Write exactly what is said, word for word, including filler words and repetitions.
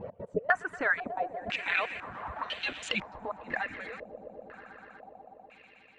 It's necessary, my dear child. I am safe to look at you.